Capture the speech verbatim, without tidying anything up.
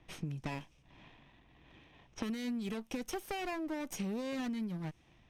같습니다. 저는 이렇게 첫사랑과 재회하는 영화